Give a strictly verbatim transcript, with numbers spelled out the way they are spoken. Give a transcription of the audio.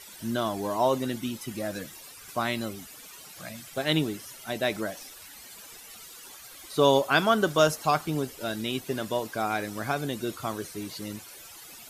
No, we're all going to be together. Finally. Right? But anyways, I digress. So I'm on the bus talking with uh, Nathan about God, and we're having a good conversation.